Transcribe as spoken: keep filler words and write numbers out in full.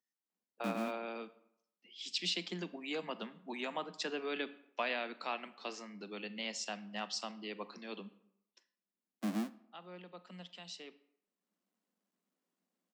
Hı hı. Ee, hiçbir şekilde uyuyamadım. Uyuyamadıkça da böyle bayağı bir karnım kazındı. Böyle ne yesem, ne yapsam diye bakınıyordum. Hı hı. Ha böyle bakınırken şey